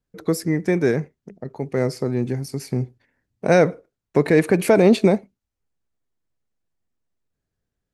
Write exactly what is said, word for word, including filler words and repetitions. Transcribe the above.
Tô conseguindo entender, acompanhar a sua linha de raciocínio. É, porque aí fica diferente, né?